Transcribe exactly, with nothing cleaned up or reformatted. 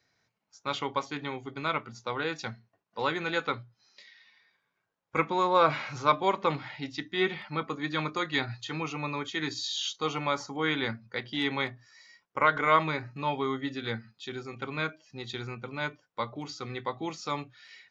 с нашего последнего вебинара, представляете? Половина лета проплыла за бортом, и теперь мы подведем итоги, чему же мы научились, что же мы освоили, какие мы программы новые увидели через интернет, не через интернет, по курсам, не по курсам,